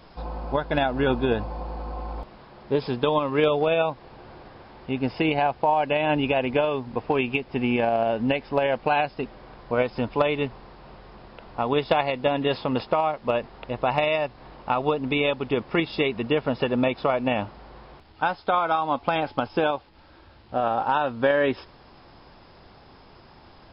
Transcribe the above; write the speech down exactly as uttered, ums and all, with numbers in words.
working out real good. This is doing real well. You can see how far down you got to go before you get to the uh, next layer of plastic where it's inflated. I wish I had done this from the start, but if I had, I wouldn't be able to appreciate the difference that it makes right now. I start all my plants myself. Uh, I very